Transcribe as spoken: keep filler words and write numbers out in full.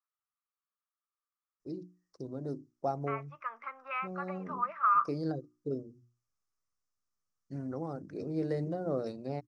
Ý, thì mới được qua À, môn. chỉ cần tham gia có đi Nó thôi họ. kiểu như là trường, ừ, đúng rồi, kiểu như lên đó rồi nghe